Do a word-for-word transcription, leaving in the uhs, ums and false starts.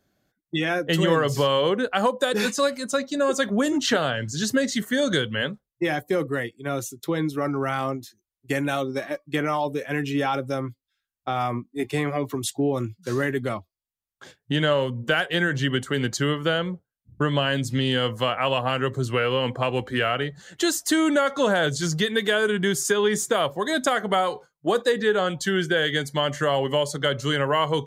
Yeah, in twins. Your abode. I hope that it's like it's like you know it's like wind chimes. It just makes you feel good, man. Yeah, I feel great. You know, it's the twins running around, getting out of the getting all the energy out of them. Um, they came home from school and they're ready to go. You know, that energy between the two of them reminds me of uh, Alejandro Pozuelo and Pablo Piatti. Just two knuckleheads just getting together to do silly stuff. We're going to talk about what they did on Tuesday against Montreal. We've also got Julian Araujo